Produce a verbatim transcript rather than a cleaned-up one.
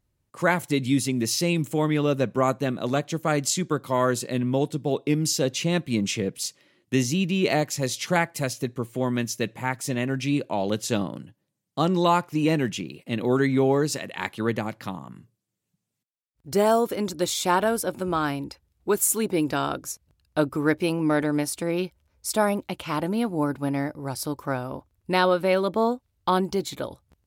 Crafted using the same formula that brought them electrified supercars and multiple IMSA championships, the Z D X has track-tested performance that packs an energy all its own. Unlock the energy and order yours at Acura dot com. Delve into the shadows of the mind with Sleeping Dogs, a gripping murder mystery starring Academy Award winner Russell Crowe. Now available on digital.